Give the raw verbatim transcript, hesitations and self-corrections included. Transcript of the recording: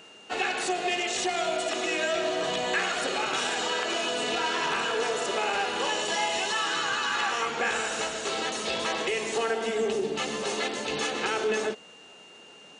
I got so many shows to give. I'll survive. I will survive. I'm back in front of you. I've never